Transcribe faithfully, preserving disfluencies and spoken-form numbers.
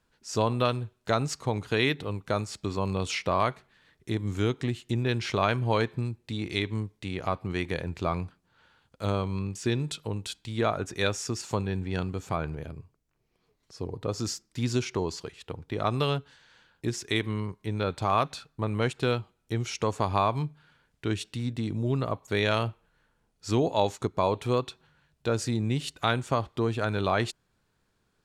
sondern ganz konkret und ganz besonders stark eben wirklich in den Schleimhäuten, die eben die Atemwege entlang ähm, sind und die ja als erstes von den Viren befallen werden. So, das ist diese Stoßrichtung. Die andere ist eben in der Tat, man möchte Impfstoffe haben, durch die die Immunabwehr so aufgebaut wird, dass sie nicht einfach durch eine leichte